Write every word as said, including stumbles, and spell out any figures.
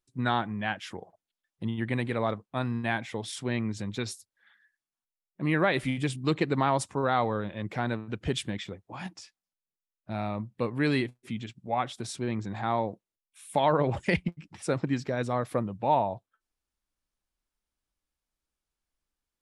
not natural, and you're going to get a lot of unnatural swings. And just, I mean, you're right. If you just look at the miles per hour and kind of the pitch mix, you're like, what? Um, but really, if you just watch the swings and how far away some of these guys are from the ball,